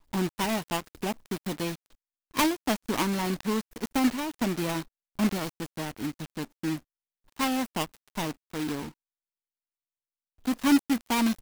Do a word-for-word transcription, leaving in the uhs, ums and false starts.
und Firefox blockt sie für dich. Alles, was du online tust, ist ein Teil von dir und er ist es wert, ihn zu schützen. Firefox fights for you. Du kannst sie zwar nicht